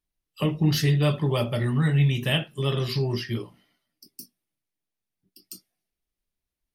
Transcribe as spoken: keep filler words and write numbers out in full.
El Consell va aprovar per unanimitat la resolució.